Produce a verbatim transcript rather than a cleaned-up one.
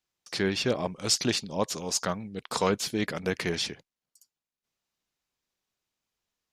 Kirche am östlichen Ortsausgang mit Kreuzweg an der Kirche.